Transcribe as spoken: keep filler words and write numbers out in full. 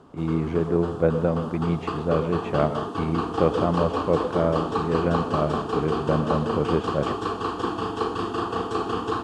i Żydów będą gnić za życia i to samo spotka zwierzęta, których będą korzystać.